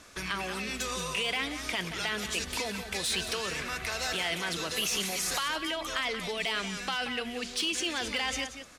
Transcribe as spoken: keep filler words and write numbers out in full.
a un gran cantante, compositor y además guapísimo, Pablo Alborán. Pablo, muchísimas gracias.